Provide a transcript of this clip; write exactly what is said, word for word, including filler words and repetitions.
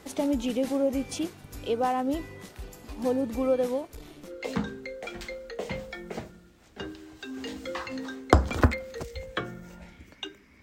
first আমি জিরে গুঁড়ো দিচ্ছি, এবার আমি হলুদ গুঁড়ো দেবো,